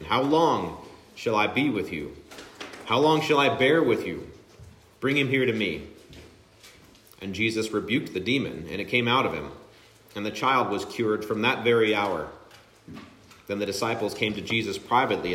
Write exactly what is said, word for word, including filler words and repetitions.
How long shall I be with you? How long shall I bear with you? Bring him here to me. And Jesus rebuked the demon, and it came out of him, and the child was cured from that very hour. Then the disciples came to Jesus privately